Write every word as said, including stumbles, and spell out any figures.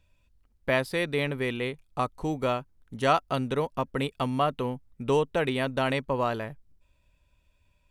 ਪੈਸੇ ਦੇਣ ਵੇਲੇ ਆਖੂਗਾ, ਜਾਹ ਅੰਦਰੋਂ ਆਪਣੀ ਅੰਮਾ ਤੋਂ ਦੋ ਧੜੀਆਂ ਦਾਣੇ ਪਵਾ ਲੈ.